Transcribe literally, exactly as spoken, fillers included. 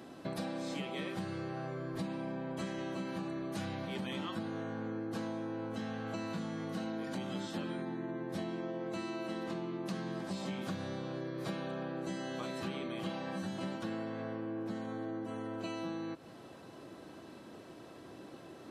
C again, E minor, A minor seven, C, back to E minor,